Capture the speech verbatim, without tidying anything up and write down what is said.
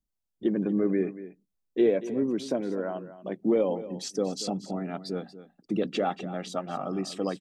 even the movie, yeah, if the movie was centered around like Will, you still at some point have to to get Jack in there somehow, at least for like